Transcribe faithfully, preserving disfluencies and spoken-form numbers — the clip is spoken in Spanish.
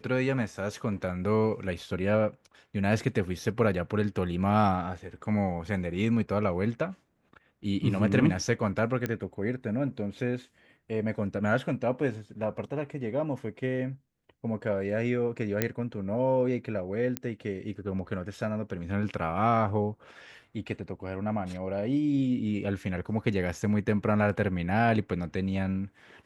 Otro día me estabas contando la historia de una vez que te fuiste por allá por el Tolima a hacer como senderismo y toda la vuelta y, y no me Ujú. terminaste de contar porque te tocó irte, ¿no? Entonces, eh, me conta- me habías contado, pues la parte a la que llegamos fue que como que había ido, que ibas a ir con tu novia y que la vuelta y que, y que como que no te están dando permiso en el trabajo y que te tocó hacer una maniobra ahí y al final como que llegaste muy temprano a la terminal y pues no tenían,